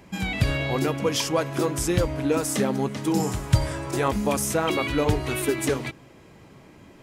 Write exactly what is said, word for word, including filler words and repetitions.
On n'a pas le choix de grandir, puis là c'est à mon tour. Puis en passant, ma blonde te fait dire